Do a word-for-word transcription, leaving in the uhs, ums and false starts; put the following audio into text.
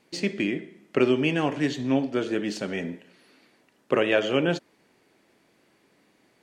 Al municipi predomina el risc nul d'esllavissament, però hi ha zones